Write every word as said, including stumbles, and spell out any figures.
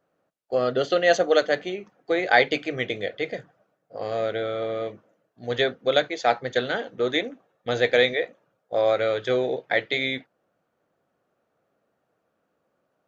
दोस्तों ने ऐसा बोला था कि कोई आईटी की मीटिंग है, ठीक है। और अ, मुझे बोला कि साथ में चलना है, दो दिन मजे करेंगे। और अ, जो आईटी